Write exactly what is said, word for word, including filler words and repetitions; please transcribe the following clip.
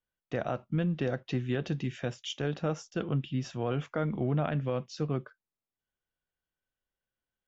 Der Admin deaktivierte die Feststelltaste und ließ Wolfgang ohne ein Wort zurück.